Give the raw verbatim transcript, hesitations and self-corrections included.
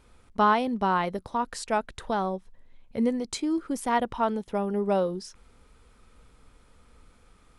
By and by the clock struck twelve, and then the two who sat upon the throne arose.